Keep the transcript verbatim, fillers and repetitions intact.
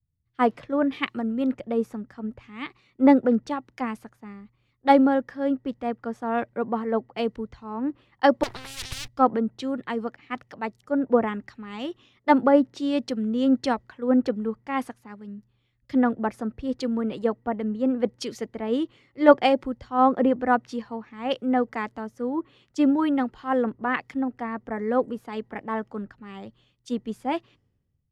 ហើយខ្លួនហាក់មិនមានក្តីសង្ឃឹមថានឹងបញ្ចប់ការសិក្សាដោយមើលឃើញពីទេពកោសល្យរបស់លោកអេពូថងឪពុកក៏បញ្ជូនឲ្យវឹកហាត់ក្បាច់គុនបុរាណខ្មែរដើម្បីជាជំនាញជាប់ខ្លួនជំនួសការសិក្សាវិញក្នុងបទសម្ភាសន៍ជាមួយនាយកព័ត៌មានវិទ្យុស្ត្រីលោកអេពូថងរៀបរាប់ជាហោហែនៅការតស៊ូជាមួយនឹងផលលំបាកក្នុងការប្រឡូកវិស័យប្រដាល់គុនខ្មែរជាពិសេស